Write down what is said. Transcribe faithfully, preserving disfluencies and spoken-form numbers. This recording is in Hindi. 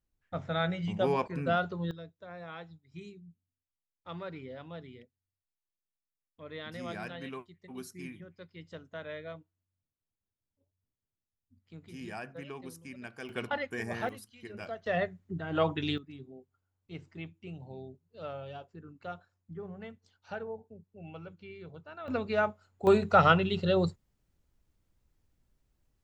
अफरानी जी का वो वो अपन। किरदार तो मुझे लगता है आज भी अमर ही है, अमर ही है। और ये आने जी वाली आज ना भी जाने लोग कितनी उसकी। पीढ़ियों तक ये चलता रहेगा। क्योंकि जी जिस आज भी तरह लोग से उन उसकी लोगों ने नकल हर एक करते हैं हर एक उस चीज उनका, किरदार। चाहे डायलॉग डिलीवरी हो, स्क्रिप्टिंग हो, अ, या फिर उनका जो उन्होंने हर वो मतलब कि होता है ना, मतलब कि आप कोई कहानी लिख रहे हो